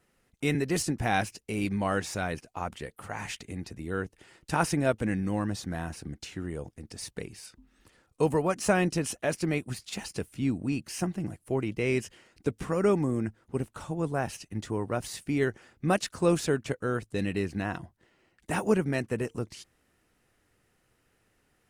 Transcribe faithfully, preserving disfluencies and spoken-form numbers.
In the distant past, a Mars-sized object crashed into the Earth, tossing up an enormous mass of material into space. Over what scientists estimate was just a few weeks, something like forty days, the proto-moon would have coalesced into a rough sphere much closer to Earth than it is now. That would have meant that it looked